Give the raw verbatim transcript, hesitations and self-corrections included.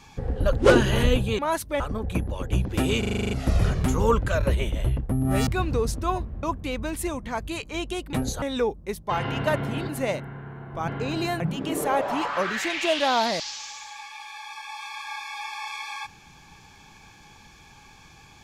लगता है ये मास्क पहनों की बॉडी पे कंट्रोल कर रहे हैं। वेलकम दोस्तों, लोग टेबल से उठा के एक एक इंसान लो। इस पार्टी का थीम्स है एलियन पार्टी के साथ ही ऑडिशन चल रहा है।